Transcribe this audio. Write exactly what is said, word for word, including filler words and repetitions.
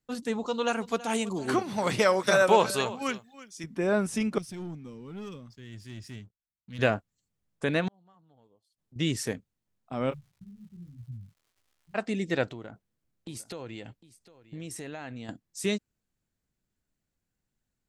Estoy buscando las respuestas ahí en Google. ¿Cómo voy a buscar las respuestas en Google? Si te dan cinco segundos, boludo. Sí, sí, sí. Mira, tenemos más modos. Dice, a ver. Arte y literatura, historia, historia. Miscelánea, ciencia.